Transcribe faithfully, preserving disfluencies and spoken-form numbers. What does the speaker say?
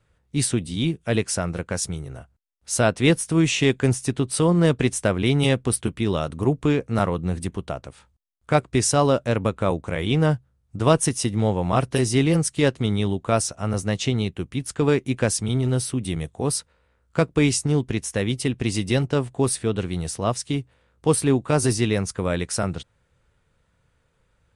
и судьи Александра Косминина. Соответствующее конституционное представление поступило от группы народных депутатов. Как писала эр бэ ка Украина, двадцать седьмого марта Зеленский отменил указ о назначении Тупицкого и Косминина судьями КОС. Как пояснил представитель президента в КОС Федор Венеславский, после указа Зеленского Александр